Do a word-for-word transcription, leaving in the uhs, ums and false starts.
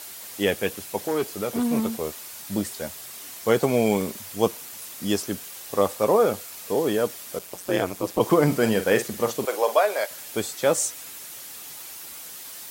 и опять успокоиться, да, то есть, угу. ну, такое быстрое. Поэтому вот если про второе, то я так постоянно спокоен, то нет. А если про что-то глобальное, то сейчас